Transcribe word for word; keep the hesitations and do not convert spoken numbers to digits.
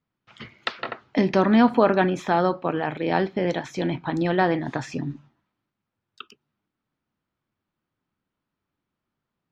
El torneo fue organizado por la Real Federación Española de Natación.